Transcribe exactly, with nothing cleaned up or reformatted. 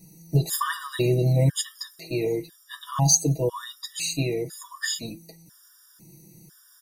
But finally the merchant appeared and asked the boy to shear four sheep.